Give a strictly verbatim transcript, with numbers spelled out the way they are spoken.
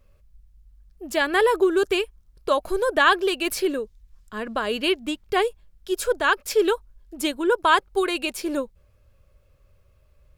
জানালাগুলোতে তখনও দাগ লেগেছিল আর বাইরের দিকটায় কিছু দাগ ছিল যেগুলো বাদ পড়ে গেছিল।